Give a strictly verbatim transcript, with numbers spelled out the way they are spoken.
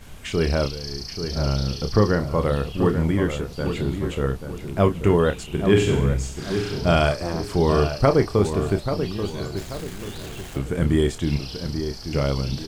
actually have a, uh, a program called our Wharton Leadership Ventures, which are outdoor expeditions, uh, and for probably close to fifty M B A students, M B A student Island.